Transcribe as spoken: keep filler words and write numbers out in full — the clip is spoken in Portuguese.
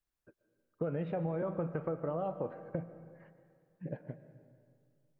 Pô, nem chamou eu quando você foi pra lá, pô?